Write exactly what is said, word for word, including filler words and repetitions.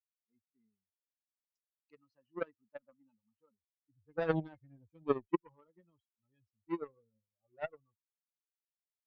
este, que nos ayuda a disfrutar también a los mayores. Y que se da una generación de chicos ahora que no, no habían sentido hablar o no